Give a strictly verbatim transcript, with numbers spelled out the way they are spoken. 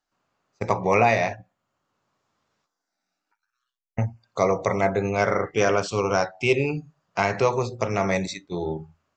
sepak bola ya. Kalau pernah dengar Piala Suratin, ah itu aku pernah main di situ.